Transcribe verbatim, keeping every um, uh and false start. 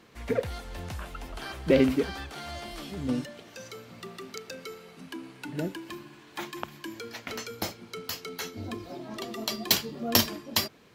Danger. Ini. Lihat.